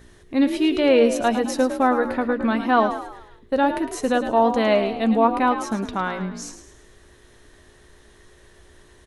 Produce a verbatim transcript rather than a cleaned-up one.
In a few days I had so far recovered my health that I could sit up all day and walk out sometimes.